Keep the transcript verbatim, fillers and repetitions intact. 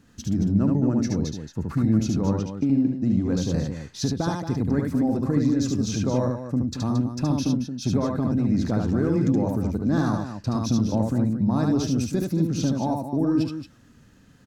to be the number one choice for premium cigars in the U S A. Sit back, take a break from all the craziness with a cigar from Tom, Thompson Cigar Company. These guys rarely do offers, but now Thompson is offering my listeners fifteen percent off orders